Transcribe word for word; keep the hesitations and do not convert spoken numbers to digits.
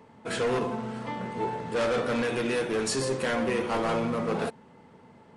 शऊर उजागर करने के लिए एनसीसी कैंप भी हाल हाल में